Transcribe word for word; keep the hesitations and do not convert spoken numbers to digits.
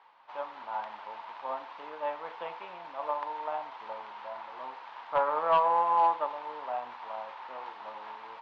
Nine volts of cornfield they were sinking in the lowlands, low down below. For oh, the lowlands lie so low.